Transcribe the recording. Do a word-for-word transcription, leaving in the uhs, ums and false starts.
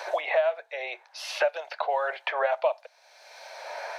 We have a seventh chord to wrap up.